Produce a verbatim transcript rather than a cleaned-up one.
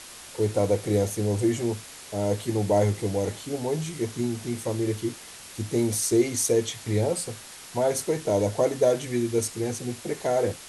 Coitada da criança. Eu vejo ah, aqui no bairro que eu moro aqui, um monte de. Tem, tem família aqui que tem seis, sete crianças, mas coitada, a qualidade de vida das crianças é muito precária.